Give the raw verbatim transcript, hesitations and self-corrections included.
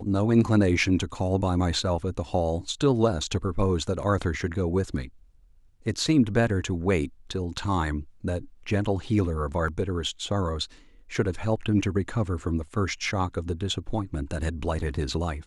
no inclination to call by myself at the hall, still less to propose that Arthur should go with me. It seemed better to wait till time, that gentle healer of our bitterest sorrows, should have helped him to recover from the first shock of the disappointment that had blighted his life.